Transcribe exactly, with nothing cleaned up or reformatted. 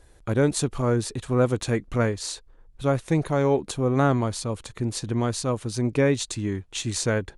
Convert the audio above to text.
I don't suppose it will ever take place, but I think I ought to allow myself to consider myself as engaged to you," she said.